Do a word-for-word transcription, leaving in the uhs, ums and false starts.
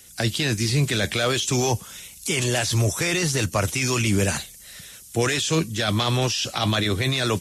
Hay quienes dicen que la clave estuvo en las mujeres del Partido Liberal. Por eso llamamos a María Eugenia López